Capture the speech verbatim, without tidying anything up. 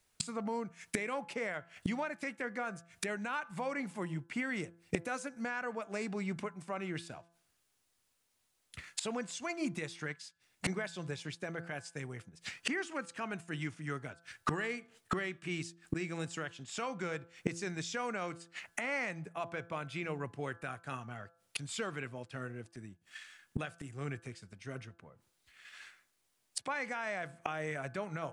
to the moon. They don't care. You want to take their guns. They're not voting for you, period. It doesn't matter what label you put in front of yourself. So when swingy districts, congressional districts, Democrats stay away from this. Here's what's coming for you for your guns. Great, great piece, legal insurrection. So good. It's in the show notes and up at Bongino Report dot com, our conservative alternative to the lefty lunatics at the Drudge Report. It's by a guy I've, I, I don't know.